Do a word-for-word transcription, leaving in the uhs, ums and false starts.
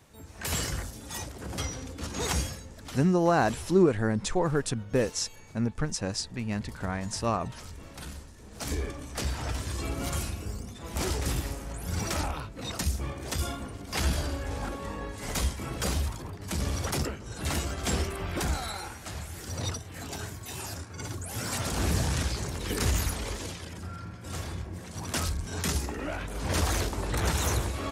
Then the lad flew at her and tore her to bits, and the princess began to cry and sob.